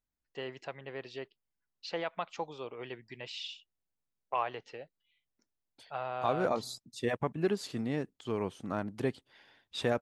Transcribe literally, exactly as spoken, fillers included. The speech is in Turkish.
D vitamini verecek şey yapmak çok zor. Öyle bir güneş aleti. Abi Ee, az şey yapabiliriz ki niye zor olsun? Yani direkt şey